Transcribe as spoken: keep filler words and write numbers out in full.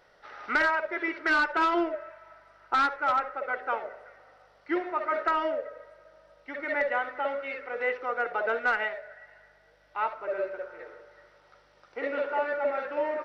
मैं आपके बीच में आता हूं, आपका हाथ पकड़ता हूं। क्यों पकड़ता हूं? क्योंकि मैं जानता हूं कि इस प्रदेश को अगर बदलना है, आप बदल सकते हैं। हिंदुस्तान का मजदूर